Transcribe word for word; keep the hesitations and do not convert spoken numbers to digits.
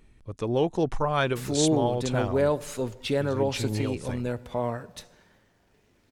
But the local pride of the small town in a wealth of generosity on their part.